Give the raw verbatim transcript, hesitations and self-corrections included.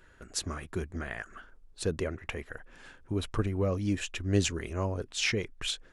"My good man," said the undertaker, who was pretty well used to misery in all its shapes,